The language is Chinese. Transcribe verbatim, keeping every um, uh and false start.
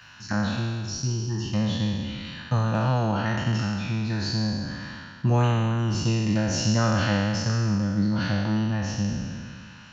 想去细致潜水，呃，然后我还很想去就是摸一摸一些比较奇妙的海洋生物的，比如海龟那些。